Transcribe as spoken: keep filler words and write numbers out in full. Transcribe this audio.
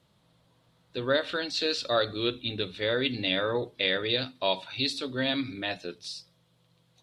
The references are good in the very narrow area of histogram methods.